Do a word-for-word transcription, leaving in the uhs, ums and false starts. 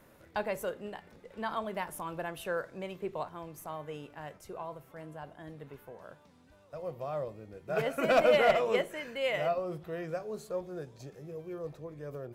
Okay, so n not only that song, but I'm sure many people at home saw the uh, To All the Friends I've Unned Before. That went viral, didn't it? That, yes, it did. Was, yes, it did. That was crazy. That was something that, you know, we were on tour together, and